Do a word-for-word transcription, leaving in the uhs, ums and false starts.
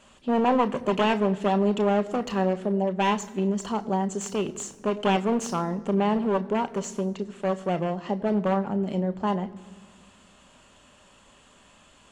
He remembered that the Gavron family derived their title from their vast Venus Hotlands estates, that Gavron Sarn, the man who had brought this thing to the fourth level, had been born on the inner planet.